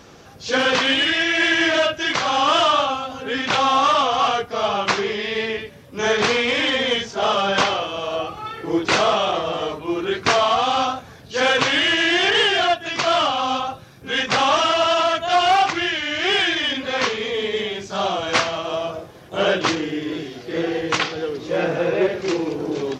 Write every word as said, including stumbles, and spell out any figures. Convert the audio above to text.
शरीयत का रिदा का भी नहीं साया उठा बुरका, शरीयत का रिदा का भी नहीं साया, अली के शहर को